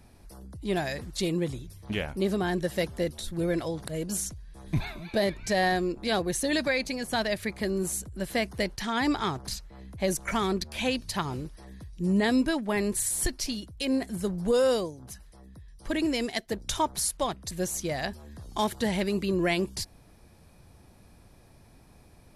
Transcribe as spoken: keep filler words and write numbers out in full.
you know, generally. Yeah. Never mind the fact that we're in old babes. But, um, yeah, we're celebrating as South Africans the fact that Time Out has crowned Cape Town number one city in the world, putting them at the top spot this year after having been ranked